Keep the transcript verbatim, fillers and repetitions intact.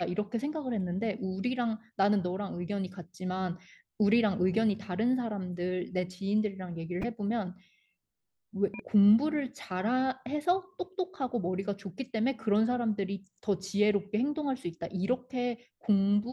이렇게 생각을 했는데 우리랑 나는 너랑 의견이 같지만 우리랑 의견이 다른 사람들 내 지인들이랑 얘기를 해보면 왜 공부를 잘해서 똑똑하고 머리가 좋기 때문에 그런 사람들이 더 지혜롭게 행동할 수 있다. 이렇게 공부